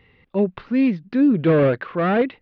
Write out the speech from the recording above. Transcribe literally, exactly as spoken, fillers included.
"Oh, please do!" Dora cried.